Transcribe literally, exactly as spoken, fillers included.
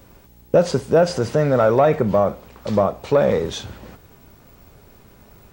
That's the, that's the thing that I like about, about plays.